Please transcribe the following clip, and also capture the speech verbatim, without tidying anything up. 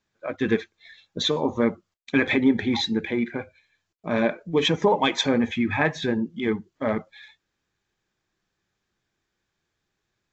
I did a, a sort of a, an opinion piece in the paper, uh, which I thought might turn a few heads, and you know, uh,